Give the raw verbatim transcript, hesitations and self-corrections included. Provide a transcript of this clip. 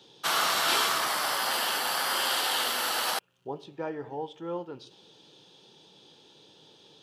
Once you've got your holes drilled and